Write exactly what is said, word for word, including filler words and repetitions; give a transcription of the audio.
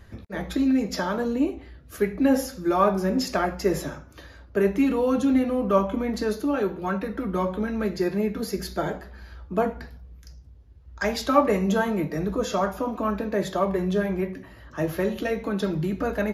Actually నేను ఈ ఛానల్ని ఫిట్నెస్ వ్లాగ్స్ అని స్టార్ట్ చేశా. ప్రతిరోజు నేను డాక్యుమెంట్ చేస్తూ I wanted to document my journey to six pack, but I stopped enjoying it. ఎందుకో short form content I stopped enjoying it. I felt like కొంచెం డీపర్ కనెక్ట్